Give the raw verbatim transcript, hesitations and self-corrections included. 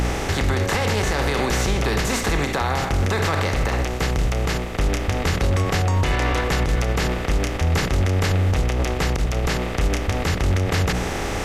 qui peut très bien servir aussi de distributeur de croquettes.